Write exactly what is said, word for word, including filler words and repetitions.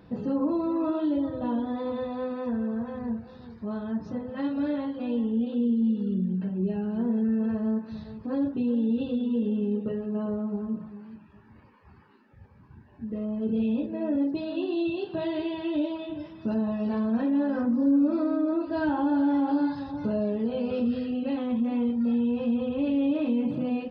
Rasulullah wa sallam alayka ya Habibullah. दरे नबी पर पढ़ाना होगा, पढ़े ही रहने